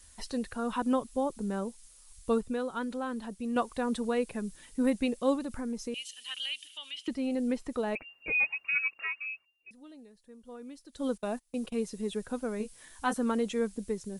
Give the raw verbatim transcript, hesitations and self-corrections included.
West and Co. had not bought the mill. Both mill and land had been knocked down to Wakeham, who had been over the premises and had laid before Mister Dean and Mister Glegg his willingness to employ Mister Tulliver, in case of his recovery, as a manager of the business.